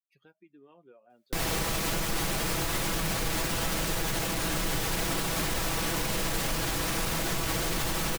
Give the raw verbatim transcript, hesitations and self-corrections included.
rapidement leur enter.